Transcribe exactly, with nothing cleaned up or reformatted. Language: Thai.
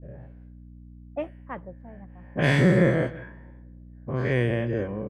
เอ๊ะอาจจะใช่นะคะโอเคเดี๋ยว